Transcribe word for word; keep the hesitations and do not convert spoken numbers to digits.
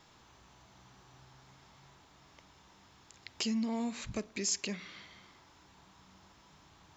кино в подписке